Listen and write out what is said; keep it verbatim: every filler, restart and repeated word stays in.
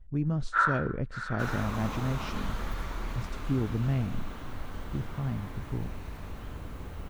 We must so exercise our imagination as to feel the man behind the book.